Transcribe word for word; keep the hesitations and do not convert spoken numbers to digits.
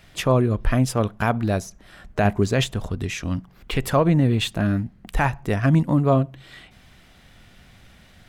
چهار یا پنج سال قبل از درگذشت خودشون کتابی نوشتن تحت همین عنوان